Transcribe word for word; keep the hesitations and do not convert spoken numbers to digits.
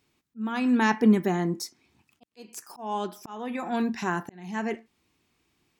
mind mapping event. It's called Follow Your Own Path, and I have it